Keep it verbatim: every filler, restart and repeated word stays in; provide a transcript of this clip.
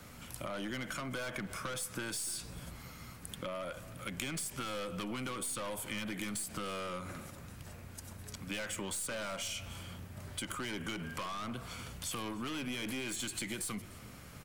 Uh, you're going to come back and press this uh, against the, the window itself and against the, the actual sash to create a good bond. So really the idea is just to get some